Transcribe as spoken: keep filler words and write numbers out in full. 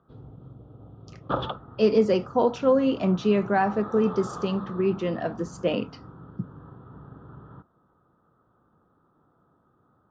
It is a culturally and geographically distinct region of the state.